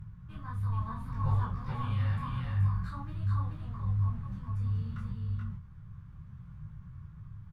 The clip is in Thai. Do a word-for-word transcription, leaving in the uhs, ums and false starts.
มาซ้อมโกหกตัวเนี่ยเขาไม่ได้เขาไม่ได้โกหกจริงๆ